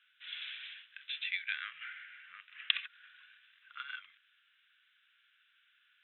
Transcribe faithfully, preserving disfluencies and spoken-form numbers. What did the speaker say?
That's two down. Um,